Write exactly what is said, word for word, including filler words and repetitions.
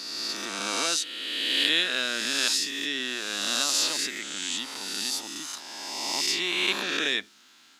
Et euh, l'université euh, sciences et technologies pour donner son titre entier et complet.